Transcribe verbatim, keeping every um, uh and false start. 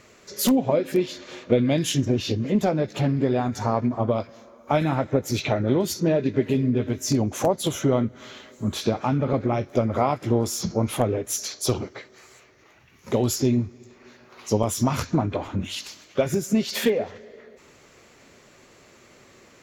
Zu häufig, wenn Menschen sich im Internet kennengelernt haben, aber einer hat plötzlich keine Lust mehr, die beginnende Beziehung fortzuführen und der andere bleibt dann ratlos und verletzt zurück. Ghosting, sowas macht man doch nicht. Das ist nicht fair.